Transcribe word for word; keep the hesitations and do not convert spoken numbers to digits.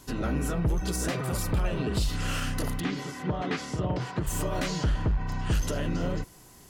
Langsam wurde es etwas peinlich, doch dieses Mal ist es aufgefallen. Deine